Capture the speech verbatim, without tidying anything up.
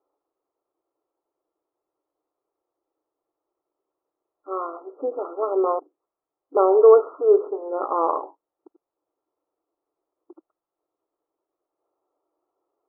啊，最近好像还蛮蛮多事情的哦。